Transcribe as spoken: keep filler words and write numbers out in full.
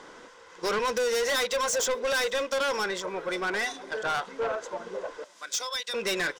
গরুর মধ্যে যে যে আইটেম আছে সবগুলো আইটেম তারা মানে সম পরিমাণে একটা মানে সব আইটেম দেয় না আর কি।